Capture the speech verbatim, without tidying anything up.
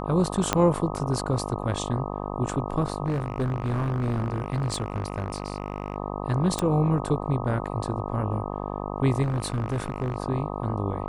I was too sorrowful to discuss the question, which would possibly have been beyond me under any circumstances, and Mister Omer took me back into the parlour, breathing with some difficulty on the way.